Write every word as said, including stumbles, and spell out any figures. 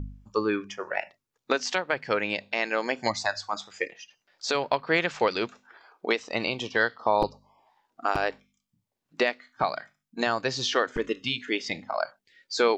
blue to red. Let's start by coding it, and it'll make more sense once we're finished. So I'll create a for loop with an integer called uh, dec color. Now this is short for the decreasing color. So